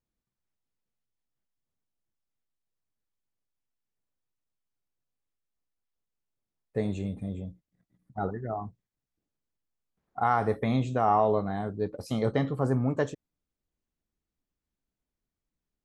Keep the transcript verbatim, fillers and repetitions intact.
Entendi, entendi. Ah, legal. Ah, depende da aula, né? De- Assim, eu tento fazer muita